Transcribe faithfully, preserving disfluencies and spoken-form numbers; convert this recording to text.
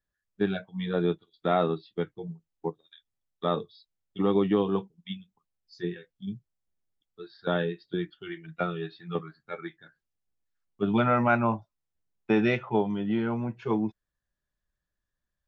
de la comida de otros lados y ver cómo importan de otros lados. Y luego yo lo combino con lo que sé aquí, pues ahí estoy experimentando y haciendo recetas ricas. Pues bueno, hermano, te dejo, me dio mucho gusto.